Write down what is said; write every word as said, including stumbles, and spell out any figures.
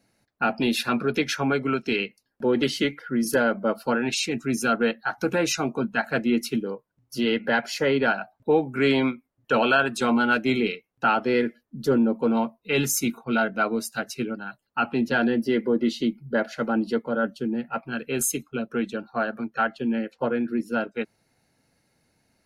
আপনি সাম্প্রতিক সময়গুলোতে বৈদেশিক রিজার্ভ বা ফরেন এক্সচেঞ্জ রিজার্ভে এতটাই সংকট দেখা দিয়েছিল যে ব্যবসায়ীরা অগ্রিম ডলার জমা না দিলে তাদের জন্য কোনো এলসি খোলার ব্যবস্থা ছিল না। আপনি জানেন যে বৈদেশিক ব্যবসা বাণিজ্য করার জন্য আপনার এলসি খোলার প্রয়োজন হয় এবং তার জন্য ফরেন রিজার্ভের